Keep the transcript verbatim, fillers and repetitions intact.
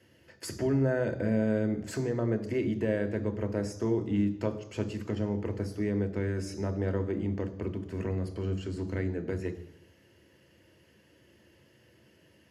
Wspólne, w sumie mamy dwie idee tego protestu i to, przeciwko czemu protestujemy, to jest nadmiarowy import produktów rolno-spożywczych z Ukrainy bez jakichś